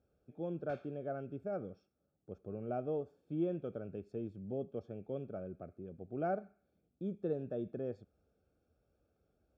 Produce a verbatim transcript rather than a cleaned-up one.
¿Qué contra tiene garantizados? Pues por un lado ciento treinta y seis votos en contra del Partido Popular y treinta y tres